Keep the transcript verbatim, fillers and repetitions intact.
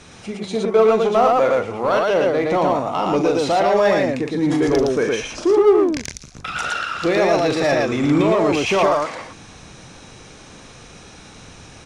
You can see the buildings from out there. It's right there, Daytona. I'm within sight of land catching these big old fish. Woo! Well, I just had an enormous shark